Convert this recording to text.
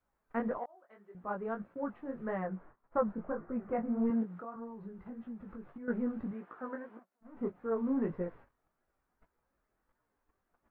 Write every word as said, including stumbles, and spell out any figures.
and all ended by the unfortunate man subsequently getting wind of Goneril's intention to procure him to be permanently treated for a lunatic.